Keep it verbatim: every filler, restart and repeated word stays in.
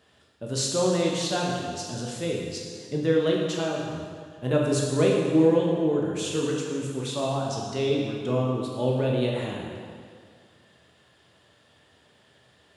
of the Stone Age savages as a phase in their late childhood, and of this great world order Sir Richmond foresaw as a day where dawn was already at hand.